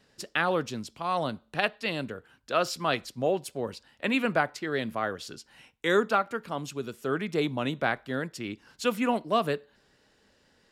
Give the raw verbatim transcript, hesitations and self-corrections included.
allergens, pollen, pet dander, dust mites, mold spores, and even bacteria and viruses. Air Doctor comes with a thirty-day money-back guarantee, so if you don't love it,